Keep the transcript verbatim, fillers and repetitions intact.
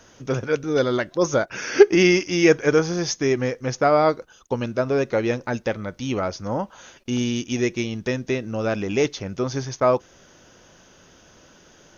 intolerantes de la lactosa. Y, y et- entonces este me, me estaba comentando de que habían alternativas, ¿no? Y, y de que intente no darle leche. Entonces he estado